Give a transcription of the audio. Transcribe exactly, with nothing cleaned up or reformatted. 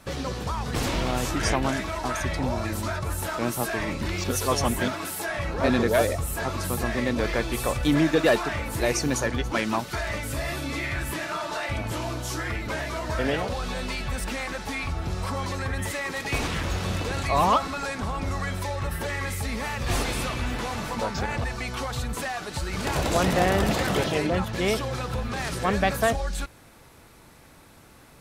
Uh, I think someone else teaching my parents how to spell something. And then the guy, how to spell something, then the guy picked out. Immediately I took, like, as soon as I lift my mouth. And then? Uh-huh. That's it. One dance, one lunge plate, one backside.